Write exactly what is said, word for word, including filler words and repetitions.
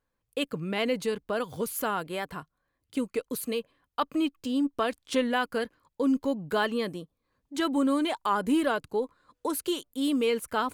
ایک مینیجر پر غصہ آ گیا تھا کیونکہ اس نے اپنی ٹیم پر چلا کر ان کو گالیاں دیں جب انہوں نے آدھی رات کو اس کی ای میلز کا